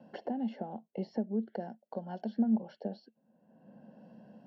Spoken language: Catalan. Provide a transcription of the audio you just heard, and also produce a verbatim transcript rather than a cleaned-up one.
No obstant això, és sabut que, com altres mangostes,